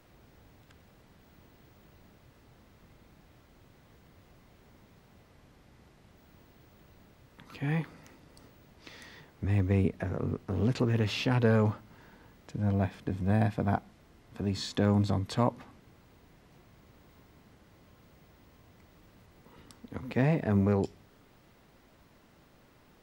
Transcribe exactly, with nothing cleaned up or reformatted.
Okay. Maybe a, a little bit of shadow to the left of there for that, for these stones on top. Okay, and we'll